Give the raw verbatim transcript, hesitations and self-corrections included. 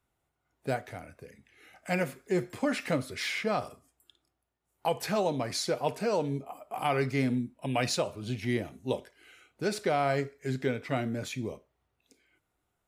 That kind of thing. And if, if push comes to shove, I'll tell him myself, I'll tell him out of game myself as a G M, look, this guy is going to try and mess you up.